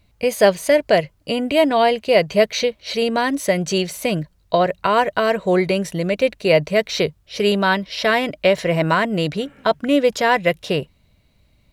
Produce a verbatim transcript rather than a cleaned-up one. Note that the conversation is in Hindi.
इस अवसर पर इंडियन ऑयल के अध्यक्ष श्रीमान संजीव सिंह और आर आर होल्डिंग्स लिमिटेड के अध्यक्ष श्रीमान शायन एफ रहमान ने भी अपने विचार रखे।